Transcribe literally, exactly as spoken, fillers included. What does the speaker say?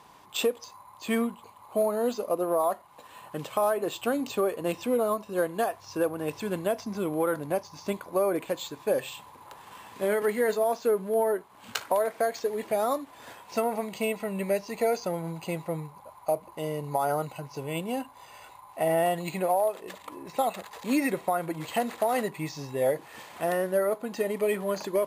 chipped two corners of the rock and tied a string to it, and they threw it onto their nets so that when they threw the nets into the water, the nets would sink low to catch the fish. And over here is also more artifacts that we found. Some of them came from New Mexico, some of them came from up in Milan, Pennsylvania. And you can all, it's not easy to find, but you can find the pieces there. And they're open to anybody who wants to go up